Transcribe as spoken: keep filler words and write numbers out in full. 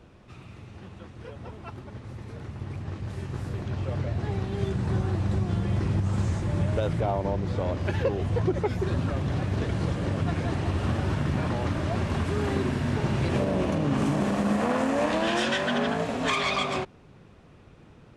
Best going on the site for sure.